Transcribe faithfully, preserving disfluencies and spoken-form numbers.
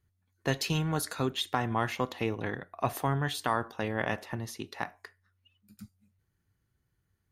The team was coached by Marshall Taylor, a former star player at Tennessee Tech.